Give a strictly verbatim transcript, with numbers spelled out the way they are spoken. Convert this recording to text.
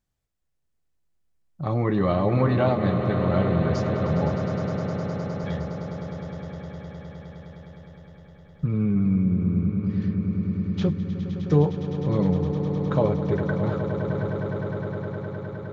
青森は青森ラーメンっていうのがあるんですけども、えうーん、ちょっと、うん、変わってるかな。